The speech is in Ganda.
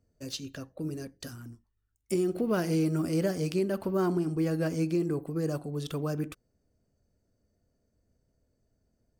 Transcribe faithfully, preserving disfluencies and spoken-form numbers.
dakiika kkumi na ttaano. Enkuba eno era egenda kubaamu embuyaga egenda okubeera ku buzito bwa bitu